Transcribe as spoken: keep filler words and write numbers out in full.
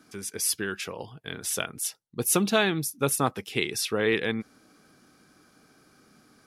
is, is spiritual in a sense, but sometimes that's not the case, right? And